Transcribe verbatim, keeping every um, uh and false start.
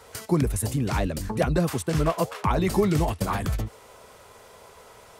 كل فساتين العالم دي عندها فستان منقط عليه كل نقط العالم.